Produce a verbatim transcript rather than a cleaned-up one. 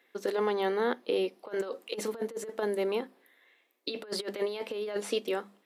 dos de la mañana, eh, cuando eso fue antes de pandemia, y pues yo tenía que ir al sitio